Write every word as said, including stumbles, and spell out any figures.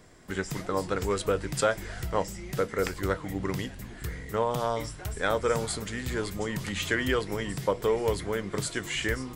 protože furt mám ten U S B typ C, no teprve teď za chvilku budu mít. No a já teda musím říct, že s mojí píšťelí a s mojí patou a s mojím prostě vším